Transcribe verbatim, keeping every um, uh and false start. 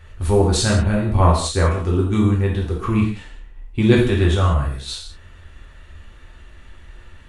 Before the sampan passed out of the lagoon into the creek, he lifted his eyes.